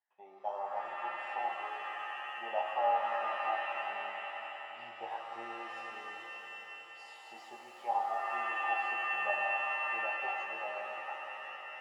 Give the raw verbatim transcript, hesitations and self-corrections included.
Et la, la révolution de, de la femme en tant que liberté, c'est celui qui a inventé le concept de la, de la torche de la